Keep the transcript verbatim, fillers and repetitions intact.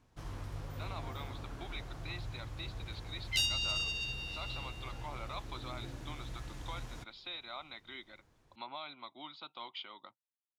Tänavu rõõmustab publikut Eesti artistidest Kristjan Kasaru. Saksamaalt tuleb kohale rahvusvaheliselt tunnustatud koerte dresseerija Anne Krüger oma maailmakuulsa talk show'ga.